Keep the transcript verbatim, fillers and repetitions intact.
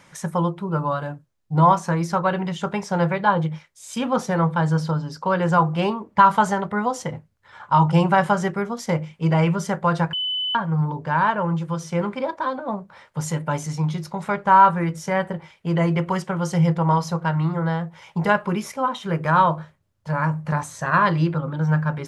Você falou tudo agora. Nossa, isso agora me deixou pensando, é verdade. Se você não faz as suas escolhas, alguém tá fazendo por você. Alguém vai fazer por você. E daí você pode acabar num lugar onde você não queria estar, não. Você vai se sentir desconfortável, etcétera. E daí depois para você retomar o seu caminho, né? Então é por isso que eu acho legal tra- traçar ali, pelo menos na cabeça